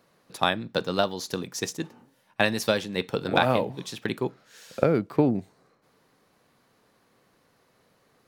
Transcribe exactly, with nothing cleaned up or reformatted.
time, but the levels still existed. And in this version, they put them wow. back in, which is pretty cool. Oh, cool.